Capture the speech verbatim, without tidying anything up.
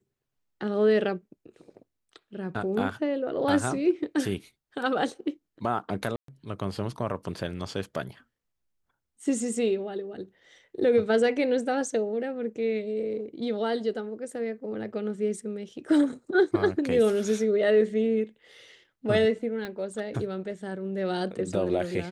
Algo de Rap Ah, ah, Rapunzel o algo ajá, así. sí. Ah, vale. Va, acá lo lo conocemos como Rapunzel, no sé España. Sí, sí, sí, igual, igual. Lo que pasa es que no estaba segura porque igual yo tampoco sabía cómo la conocíais en México. Ok. Digo, no sé si voy a decir, voy a decir una cosa y va a empezar un debate sobre el Doblaje. doblaje.